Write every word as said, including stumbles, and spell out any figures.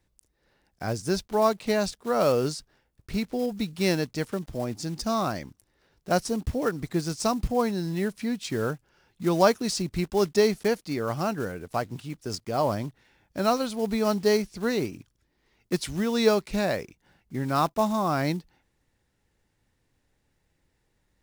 As this broadcast grows, people will begin at different points in time. That's important because at some point in the near future, you'll likely see people at day fifty or one hundred, if I can keep this going, and others will be on day three. It's really okay. You're not behind.